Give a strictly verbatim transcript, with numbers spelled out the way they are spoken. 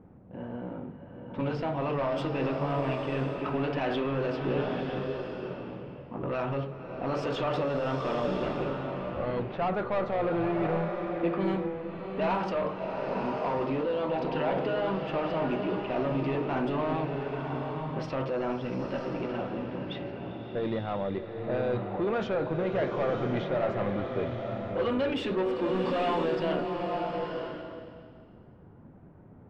تونستم حالا راهاشو پیدا کنم و اینکه خود تجربه به دست بیارم. حالا به هر حال الان سه چهار ساله دارم کارام میکنم. چند تا کار تا حالا دادی بیرون؟ بکنم ده تا آدیو دارم، ده تا ترک دارم، چهار تا ویدیو که الان ویدیو پنجم استارت دادم، این مدت دیگه تقریبا میشه. خیلی همالی. کدومش کدومی که از کاراتو بیشتر از همه دوست داری؟ الان نمیشه گفت کدوم کارم بهتر.